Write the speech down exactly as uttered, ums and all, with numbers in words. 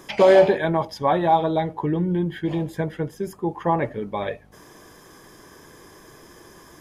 steuerte er noch zwei Jahre lang Kolumnen für den San Francisco Chronicle bei.